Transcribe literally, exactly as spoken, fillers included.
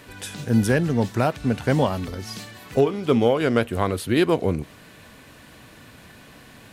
Eine Sendung auf Platt mit Remo Andres. Und de Morgen mit Johannes Weber und